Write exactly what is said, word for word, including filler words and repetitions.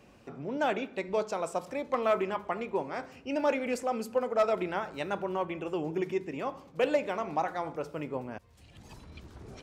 முன்னாடி tech pass சேனலை subscribe பண்ணல அப்படின்னா பண்ணிக்கோங்க. இந்த மாதிரி வீடியோஸ்லாம் மிஸ் பண்ணக்கூடாது அப்படின்னா என்ன பண்ணணும் அப்படின்றது உங்களுக்கே தெரியும். பெல் ஐகானை மறக்காம பிரஸ் பண்ணிக்கோங்க.